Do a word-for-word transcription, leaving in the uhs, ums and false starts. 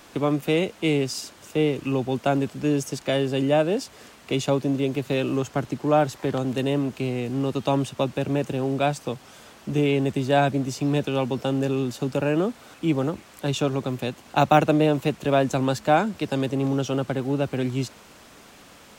El que vam fer és fer el voltant de totes aquestes cases aïllades, que això ho tindrien que fer els particulars, però entenem que no tothom se pot permetre un gasto de netejar vint-i-cinc metres al voltant del seu terreno, i bueno, això és el que hem fet. A part també hem fet treballs al Mascar, que també tenim una zona pareguda, però el llis